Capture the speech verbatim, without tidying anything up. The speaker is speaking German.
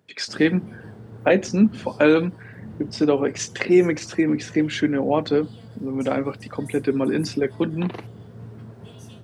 Extrem reizend. Vor allem gibt's hier auch extrem, extrem, extrem schöne Orte. Wenn wir da einfach die komplette Malininsel erkunden.